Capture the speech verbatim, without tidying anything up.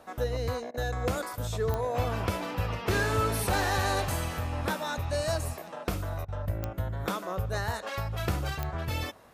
thing that works for sure. You said, how about this? How about that?